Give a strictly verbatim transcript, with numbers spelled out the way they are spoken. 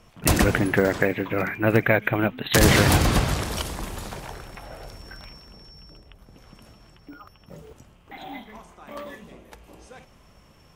He's looking directly at the door. Another guy coming up the stairs right now.